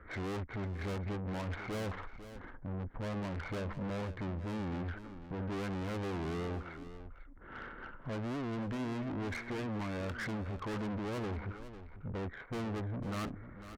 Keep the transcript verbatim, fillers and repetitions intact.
to auto-judging myself and apply myself more to these than to any other worlds. I do indeed restrain my actions according to others, but expended not